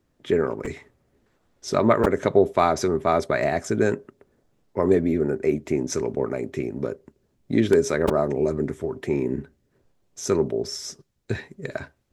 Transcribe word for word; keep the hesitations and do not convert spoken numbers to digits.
generally. So I might write a couple of five seven fives by accident, or maybe even an eighteen syllable or nineteen, but usually it's like around eleven to fourteen syllables. Yeah.